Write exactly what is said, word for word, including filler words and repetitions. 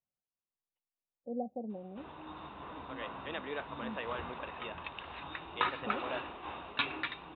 Es la forma, ¿no? Ok, hay una película japonesa igual muy parecida, que ella se enamora